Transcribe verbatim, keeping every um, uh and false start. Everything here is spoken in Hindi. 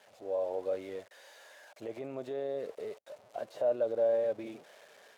हुआ होगा ये। लेकिन मुझे अच्छा लग रहा है अभी